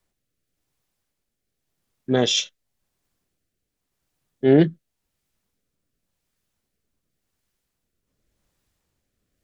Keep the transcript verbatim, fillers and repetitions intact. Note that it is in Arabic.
ماشي. امم